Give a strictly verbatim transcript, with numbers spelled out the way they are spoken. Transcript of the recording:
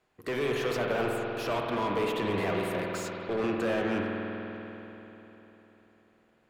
Dann würde ich schon sagen, dann starten wir am besten in Halifax. Und ähm,